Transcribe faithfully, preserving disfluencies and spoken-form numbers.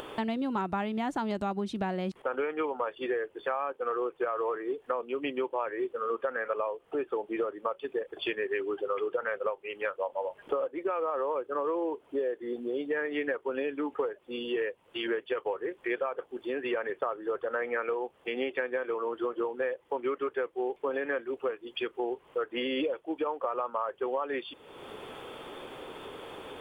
တန်ရွေးမြို့မှာဘာတွေများဆောင်ရွက်သွားဖို့ရှိပါလဲတန်ရွေးမြို့မှာရှိတဲ့တခြားကျွန်တော်တို့ဆရာတော်တွေနောက်မြို့မိမြို့ဖတွေကျွန်တော်တို့တက်နိုင်တဲ့လောက်တွေ့ဆုံပြီးတော့ဒီမှာဖြစ်တဲ့အခြေအနေတွေကိုကျွန်တော်တို့တက်နိုင်တဲ့လောက်မေးမြန်းသွားမှာပါဆိုတော့အဓိကကတော့ကျွန်တော်တို့ရဲ့ဒီငြိမ်းချမ်းရေးနဲ့ပွင့်လင်းလူ့ဖွဲ့စည်းရဲ့ဒီရွယ်ချက်ပေါ့လေဒေသတစ်ခုချင်းစီကနေစပြီးတော့တနိုင်ငံလုံးငြိမ်းငြိမ်းချမ်းချမ်းလုံလုံခြုံခြုံနဲ့ဖွံ့ဖြိုးတိုးတက်ဖို့ပွင့်လင်းတဲ့လူ့ဖွဲ့စည်းဖြစ်ဖို့ဒီအခုပြောင်းကာလမှာကြုံရလေရှိ